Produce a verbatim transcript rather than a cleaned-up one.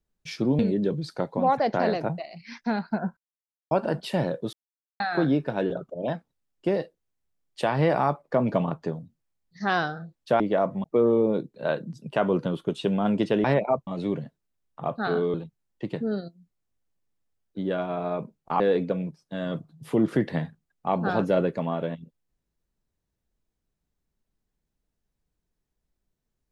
शुरू में हम्म, ये जब इसका बहुत कॉन्सेप्ट अच्छा आया था, लगता है। बहुत अच्छा है। उसको हाँ ये कहा जाता है कि चाहे आप कम कमाते हो, हाँ चाहे कि आप अ, क्या बोलते हैं उसको, च- मान के चलिए चाहे आप माजूर हैं, आप हाँ। ठीक है, हम्म। या आप एकदम फुल फिट हैं, आप बहुत हाँ ज्यादा कमा रहे हैं,